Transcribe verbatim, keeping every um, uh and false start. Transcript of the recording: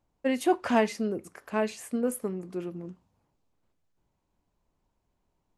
Böyle çok karşında, karşısındasın bu durumun.